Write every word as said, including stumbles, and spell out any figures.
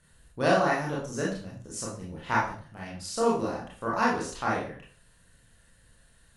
Well, I had a presentiment that something would happen, and I am so glad, for I was tired.